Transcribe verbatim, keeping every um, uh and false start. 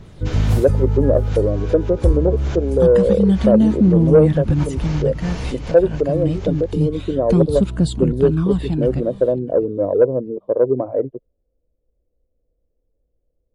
ذكر الدنيا أكثر يعني. كان شايف إن نقطة وكفينا نونوير بنسكين كافي تركمتي تنصر كسب البنوافي مثلا أو إنه يعوضها إنه يخرجوا مع عيلته